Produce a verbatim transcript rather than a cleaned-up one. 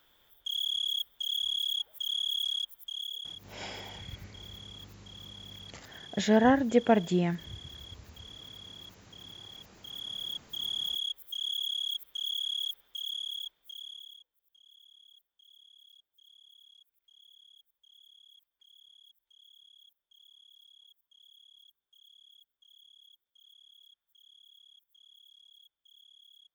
жерар депардье.